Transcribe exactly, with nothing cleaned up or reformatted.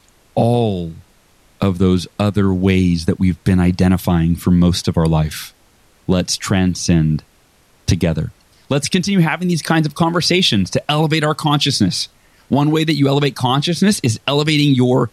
all of those other ways that we've been identifying for most of our life. Let's transcend together. Let's continue having these kinds of conversations to elevate our consciousness. One way that you elevate consciousness is elevating your